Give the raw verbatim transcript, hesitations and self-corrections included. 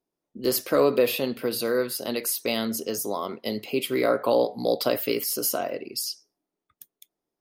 This prohibition preserves and expands Islam in patriarchal, multi-faith societies.